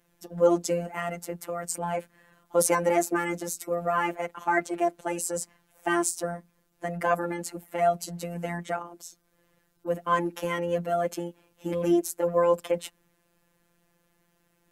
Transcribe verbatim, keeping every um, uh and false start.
will-do attitude towards life. Jose Andres manages to arrive at hard-to-get places faster than governments who fail to do their jobs. With uncanny ability, he leads the world kitchen